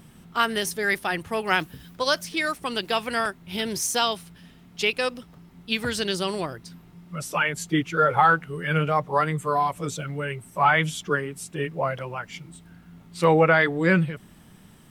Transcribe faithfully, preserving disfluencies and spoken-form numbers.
on this very fine program. But let's hear from the governor himself, Jacob Evers, in his own words. I'm a science teacher at heart who ended up running for office and winning five straight statewide elections. So would I win if